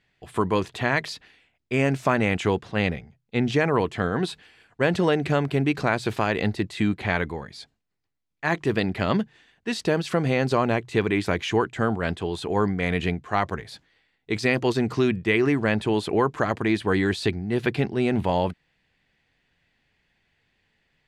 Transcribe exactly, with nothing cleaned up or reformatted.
for both tax and financial planning. In general terms, rental income can be classified into two categories. Active income. This stems from hands-on activities like short-term rentals or managing properties. Examples include daily rentals or properties where you're significantly involved